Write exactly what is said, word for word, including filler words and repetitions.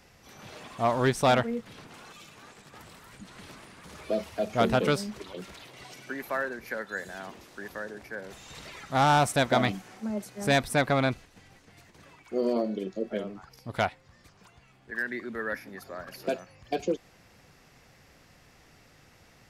Oh, reef slider. Reef. Got Tetris. Free fire their choke right now. Free fire their choke. Ah, Stamp got me. Stamp, Stamp coming in. Oh, okay. Okay. They're gonna be Uber rushing you, Spy. So. Tetris.